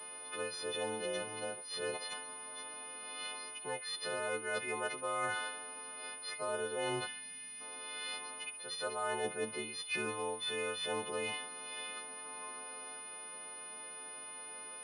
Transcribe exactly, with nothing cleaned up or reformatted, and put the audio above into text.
That's it, ending, that's it. Next, uh, grab your metal bar, slide it in. Just align it with these two holes here simply.